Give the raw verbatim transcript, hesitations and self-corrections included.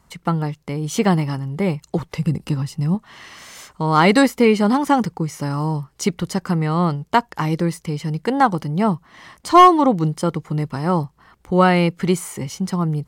직방 갈 때 이 시간에 가는데 오, 되게 늦게 가시네요. 어, 아이돌 스테이션 항상 듣고 있어요. 집 도착하면 딱 아이돌 스테이션이 끝나거든요. 처음으로 문자도 보내봐요. 보아의 브리스 신청합니다